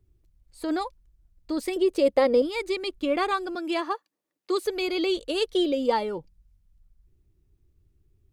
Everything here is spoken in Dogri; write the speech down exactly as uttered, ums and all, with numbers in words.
सुनो, तुसें गी चेता नेईं ऐ जे में केह्ड़ा रंग मंगेआ हा? तुस मेरे लेई एह् की लेई आए ओ?